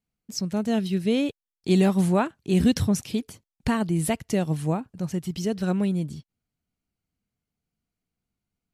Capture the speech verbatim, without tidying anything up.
sont interviewés et leur voix est retranscrite par des acteurs voix dans cet épisode vraiment inédit.